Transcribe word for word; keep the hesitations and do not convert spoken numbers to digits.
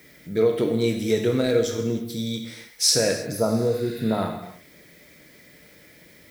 Bylo to u něj vědomé rozhodnutí se zaměřit na